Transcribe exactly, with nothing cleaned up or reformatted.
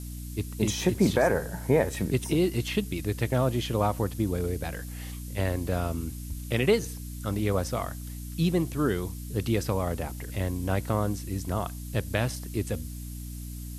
It, it, it should be better. Just, yeah, it should be. It, it, it should be. The technology should allow for it to be way, way better. And um, and it is on the E O S R, even through the D S L R adapter. And Nikon's is not. At best, it's a